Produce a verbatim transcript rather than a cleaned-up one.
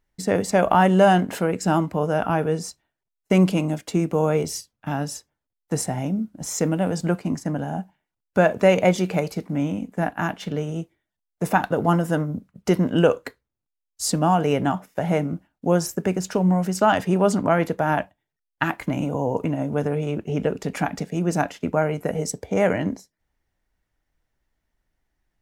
So, so I learnt, for example, that I was thinking of two boys as the same, as similar, as looking similar, but they educated me that actually the fact that one of them didn't look Somali enough for him was the biggest trauma of his life. He wasn't worried about acne or, you know, whether he, he looked attractive. He was actually worried that his appearance